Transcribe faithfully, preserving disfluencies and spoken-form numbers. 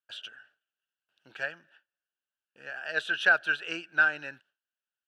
Esther. Okay? Yeah, Esther chapters eight, nine, and